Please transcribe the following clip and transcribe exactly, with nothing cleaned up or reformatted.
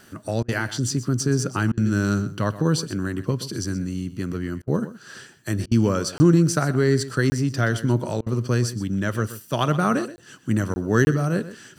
all the action sequences. I'm in the Dark Horse, and Randy Pobst is in the B M W M four. And he was hooning sideways, crazy, tire smoke all over the place. We never thought about it. We never worried about it.